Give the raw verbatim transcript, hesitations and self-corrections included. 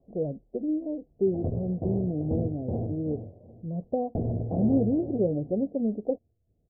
でやってみようっていう感じにも思えないし、またあのルールをめちゃめちゃ難しい